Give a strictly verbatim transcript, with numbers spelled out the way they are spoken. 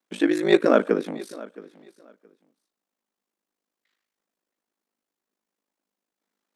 İşte bizim yakın arkadaşımız. Yakın arkadaşım, yakın arkadaşım.